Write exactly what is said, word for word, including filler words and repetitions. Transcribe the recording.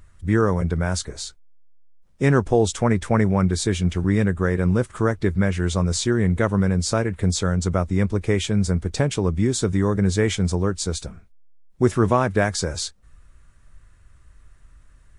Bureau in Damascus. Interpol's twenty twenty-one decision to reintegrate and lift corrective measures on the Syrian government incited concerns about the implications and potential abuse of the organization's alert system. With revived access,